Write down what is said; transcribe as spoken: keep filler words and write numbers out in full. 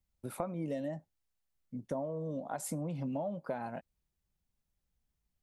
família, né? Então, assim, um irmão, cara,